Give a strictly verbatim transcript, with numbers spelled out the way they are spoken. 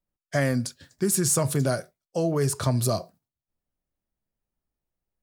And this is something that always comes up.